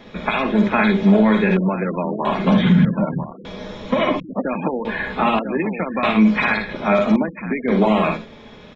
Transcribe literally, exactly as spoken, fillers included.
a thousand times more than the mother of all bombs. So uh, the neutron bomb packs uh, a much bigger wad